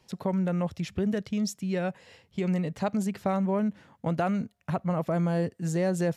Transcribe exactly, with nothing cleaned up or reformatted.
zu kommen dann noch die Sprinterteams, die ja hier um den Etappensieg fahren wollen. Und dann hat man auf einmal sehr, sehr